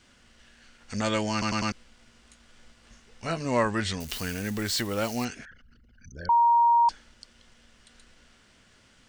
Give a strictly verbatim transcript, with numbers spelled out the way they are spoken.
Another one. What happened to our original plane? Anybody see where that went? There.